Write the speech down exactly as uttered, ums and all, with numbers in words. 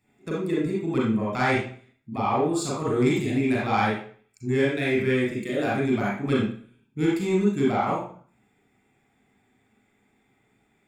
tấm danh thiếp của mình vào tay, bảo sao có đổi ý thì hãy liên lạc lại. Người anh này về thì kể lại với người bạn của mình. Người kia mới cười bảo: